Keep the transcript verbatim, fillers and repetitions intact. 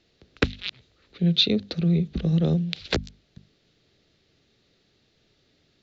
включи вторую программу